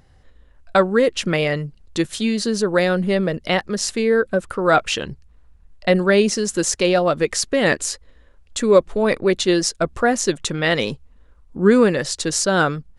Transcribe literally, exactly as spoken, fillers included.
A rich man diffuses around him an atmosphere of corruption and raises the scale of expense to a point which is oppressive to many, ruinous to some,